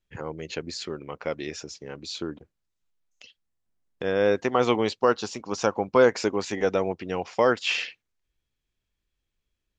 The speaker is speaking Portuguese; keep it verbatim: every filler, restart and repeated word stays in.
Realmente absurdo, uma cabeça assim, absurda. É, tem mais algum esporte assim que você acompanha que você consiga dar uma opinião forte?